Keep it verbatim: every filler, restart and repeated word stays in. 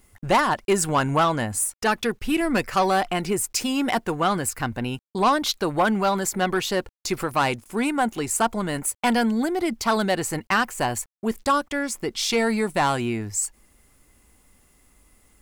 That is One Wellness. Doctor Peter McCullough and his team at The Wellness Company launched the One Wellness membership to provide free monthly supplements and unlimited telemedicine access with doctors that share your values.